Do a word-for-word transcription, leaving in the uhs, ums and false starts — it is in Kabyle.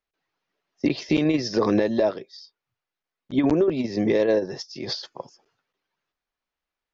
Tikti-nni izedɣen allaɣ-is, yiwen ur yezmir ad as-tt-yesfeḍ.